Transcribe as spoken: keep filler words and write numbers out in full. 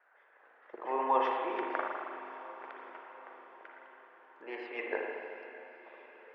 Как вы можете видеть, здесь видно